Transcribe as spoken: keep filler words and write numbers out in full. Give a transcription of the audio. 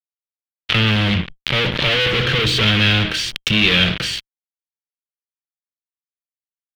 Um, pi over cosine x dx.